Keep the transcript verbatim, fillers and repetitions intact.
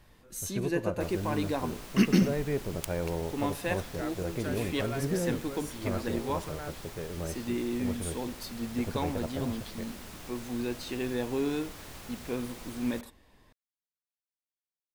Si vous êtes attaqué par les gardes, comment faire pour fuir? Parce que c'est un peu compliqué, vous allez voir. C'est des, des décans, on va dire, donc ils peuvent vous attirer vers eux, ils peuvent vous mettre